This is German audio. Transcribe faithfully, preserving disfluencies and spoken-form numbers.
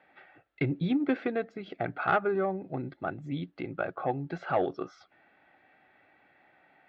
In ihm befindet sich ein Pavillon und man sieht den Balkon des Hauses.